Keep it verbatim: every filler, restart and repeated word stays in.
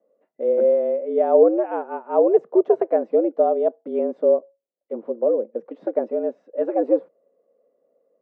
Eh, y aún, a, a, aún escucho esa canción y todavía pienso en fútbol, güey. Escucho esa canción, es, esa canción es